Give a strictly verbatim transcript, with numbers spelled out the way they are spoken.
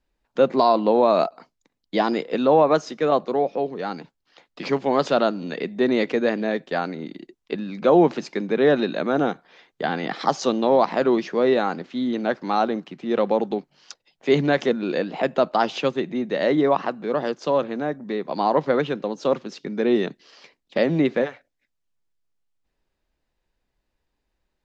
تطلع اللي هو يعني اللي هو بس كده تروحوا يعني تشوفوا مثلا الدنيا كده هناك يعني. الجو في اسكندرية للأمانة يعني حاسه ان هو حلو شوية يعني. في هناك معالم كتيرة برضه. في هناك ال- الحتة بتاع الشاطئ دي ده أي واحد بيروح يتصور هناك بيبقى معروف يا باشا انت متصور في اسكندرية. فاهمني؟ فاهم.